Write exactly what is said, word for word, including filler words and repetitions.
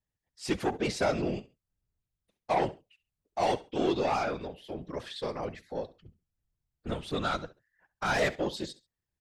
Se for pensar num ao, ao todo, ah, eu não sou um profissional de foto, não sou nada. A Apple,